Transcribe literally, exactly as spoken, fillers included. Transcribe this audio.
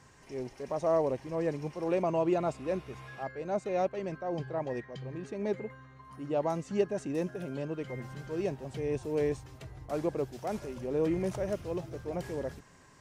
que usted pasaba por aquí, no había ningún problema, no habían accidentes. Apenas se ha pavimentado un tramo de cuatro mil cien metros y ya van siete accidentes en menos de cuarenta y cinco días. Entonces eso es algo preocupante y yo le doy un mensaje a todas las personas que por aquí